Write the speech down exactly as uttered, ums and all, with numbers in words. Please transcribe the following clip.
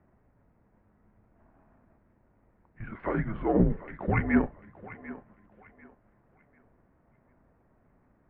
Diese feige Sau, die hol ich mir.